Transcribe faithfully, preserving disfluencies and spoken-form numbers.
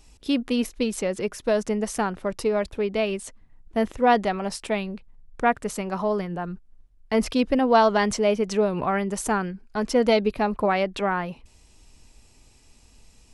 Keep these pieces exposed in the sun for two or three days, then thread them on a string, practicing a hole in them, and keep in a well-ventilated room or in the sun until they become quite dry.